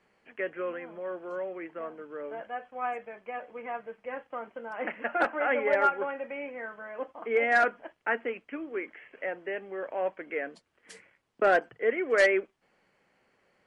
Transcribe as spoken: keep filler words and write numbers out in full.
scheduling yeah. more. We're always yeah. on the road. That, that's why the guest, we have this guest on tonight. We're yeah, not we're, going to be here very long. Yeah, I think two weeks, and then we're off again. But anyway,